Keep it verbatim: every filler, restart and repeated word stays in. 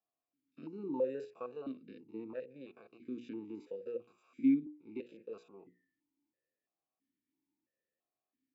Even lawyers caution that there might be practical challenges for them to fill yet request role.